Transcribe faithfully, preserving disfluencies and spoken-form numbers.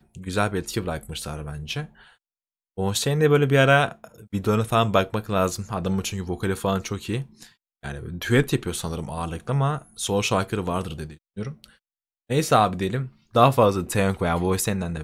güzel bir etki bırakmışlar bence. Onstein'de böyle bir ara videolarına falan bakmak lazım. Adamın çünkü vokali falan çok iyi. Yani düet yapıyor sanırım ağırlıklı ama solo şarkıları vardır diye düşünüyorum. Neyse abi diyelim. Daha fazla Taeyong veya Onstein'den de